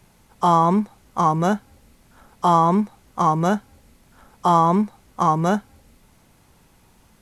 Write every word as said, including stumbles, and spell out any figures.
arm, armour, arm, armour, arm, armour.